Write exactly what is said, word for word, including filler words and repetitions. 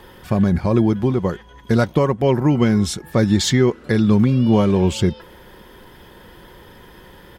Fama en Hollywood Boulevard. El actor Paul Reubens falleció el domingo a los